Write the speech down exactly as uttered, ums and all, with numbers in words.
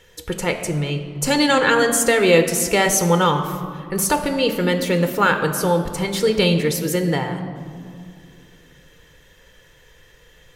protecting me, turning on Alan's stereo to scare someone off, and stopping me from entering the flat when someone potentially dangerous was in there.